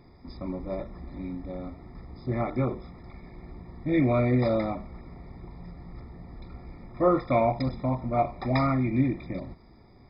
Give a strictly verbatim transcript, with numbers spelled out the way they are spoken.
some of that and uh, see how it goes. Anyway, uh, first off, let's talk about why you need a kiln.